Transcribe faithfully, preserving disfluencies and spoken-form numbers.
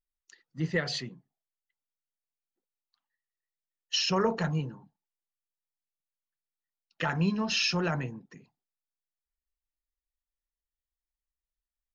Dice así: solo camino, camino solamente.